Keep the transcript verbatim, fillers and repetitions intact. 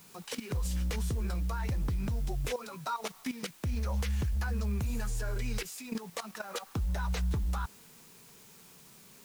Pagkilos, puso ng bayan, binubuo ng bawat Pilipino. Tanongin ang sarili, sino bang karapat dapat